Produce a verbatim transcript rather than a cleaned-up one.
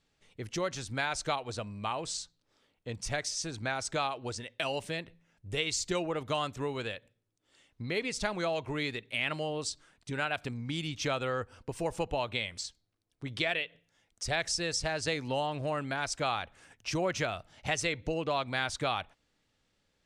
If Georgia's mascot was a mouse and Texas's mascot was an elephant, they still would have gone through with it. Maybe it's time we all agree that animals do not have to meet each other before football games. We get it. Texas has a Longhorn mascot. Georgia has a Bulldog mascot.